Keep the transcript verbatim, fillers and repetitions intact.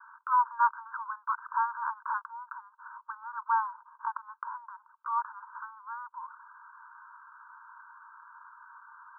driving up a little when Butch Caver and Tarkington were led away, and an attendant brought him three roubles.